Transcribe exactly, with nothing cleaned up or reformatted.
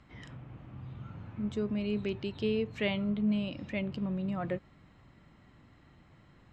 जो मेरी बेटी के फ्रेंड ने फ्रेंड की मम्मी ने ऑर्डर